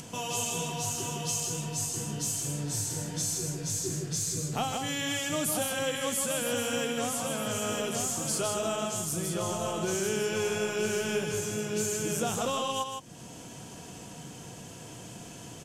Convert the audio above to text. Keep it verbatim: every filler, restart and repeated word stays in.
همین حسین حسین از سرم زیاده زهرا